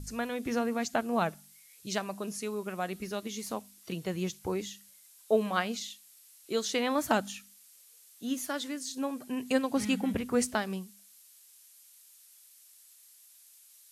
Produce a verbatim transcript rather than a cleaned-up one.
semana um episódio vai estar no ar. E já me aconteceu eu gravar episódios e só trinta dias depois, ou mais, eles serem lançados. E isso às vezes não, eu não conseguia cumprir com esse timing.